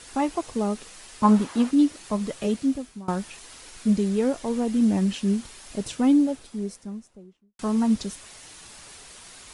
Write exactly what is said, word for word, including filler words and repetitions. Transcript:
Five o'clock on the evening of the eighteenth of March, in the year already mentioned, a train left Euston Station for Manchester.